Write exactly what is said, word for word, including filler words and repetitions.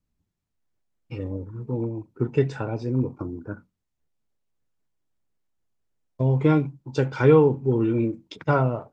예, 그리고 그렇게 잘하지는 못합니다. 어, 그냥 진짜 가요, 뭐, 이런 기타